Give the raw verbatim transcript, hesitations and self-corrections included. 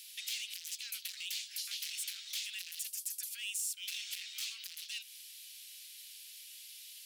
face. Me and Mama then